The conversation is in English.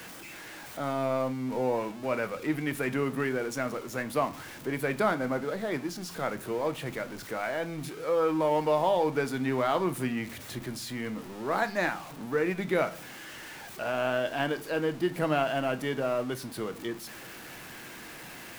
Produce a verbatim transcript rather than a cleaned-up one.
Um, or whatever, even if they do agree that it sounds like the same song. But if they don't, they might be like, hey, this is kind of cool, I'll check out this guy. And uh, lo and behold, there's a new album for you to consume right now, ready to go. Uh, and, it, and it did come out, and I did uh, listen to it. It's